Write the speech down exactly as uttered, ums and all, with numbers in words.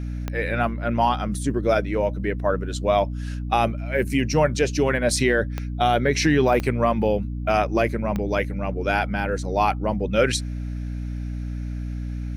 And I'm, I'm I'm super glad that you all could be a part of it as well. Um, if you're join, just joining us here, uh, make sure you like and rumble, uh, like and rumble, like and rumble. That matters a lot. Rumble notice.